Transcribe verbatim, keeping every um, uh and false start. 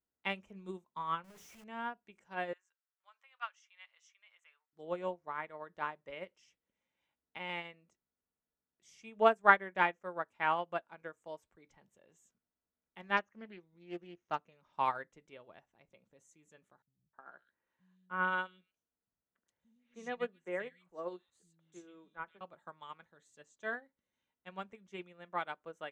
and can move on with Sheena, because one thing about Sheena is Sheena is a loyal ride or die bitch, and she was ride or died for Raquel, but under false pretenses, and that's going to be really fucking hard to deal with, I think, this season for her. Um, Sheena was very close to not just her, but her mom and her sister. And one thing Jamie Lynn brought up was, like,